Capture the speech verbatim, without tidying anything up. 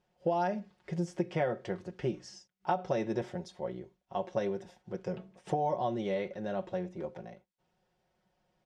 Why? Because it's the character of the piece. I'll play the difference for you. I'll play with, with the four on the A, and then I'll play with the open A.